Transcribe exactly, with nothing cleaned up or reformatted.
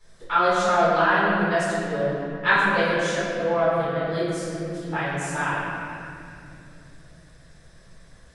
Alishar lying in the vestibule after they had shut the door on him and laid the Suzuki by his side.